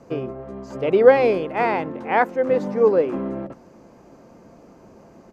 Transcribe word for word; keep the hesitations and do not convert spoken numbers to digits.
Steady Rain, and After Miss Julie.